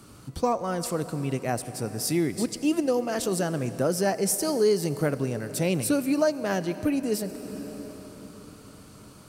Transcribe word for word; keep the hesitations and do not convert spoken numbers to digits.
plot lines for the comedic aspects of the series, which even though Mashless Anime does that, it still is incredibly entertaining. So if you like magic, pretty decent